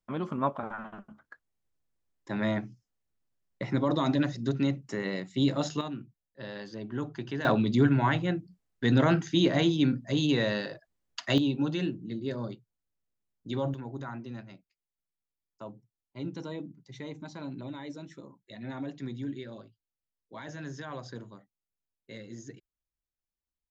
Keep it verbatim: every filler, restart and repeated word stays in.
تعمله في الموقع عندك. تمام. احنا برضو عندنا في الدوت نت آه، في اصلا آه، زي بلوك كده او مديول معين بنرن فيه اي اي آه، اي موديل للاي اي. دي برضو موجوده عندنا هناك. طب انت طيب انت شايف مثلا لو انا عايز انشر، يعني انا عملت مديول اي اي وعايز انزله على سيرفر، آه، ازاي